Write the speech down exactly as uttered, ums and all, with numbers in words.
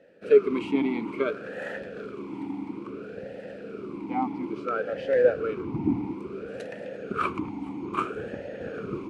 Take a machete and cut down through the side. I'll show you that later.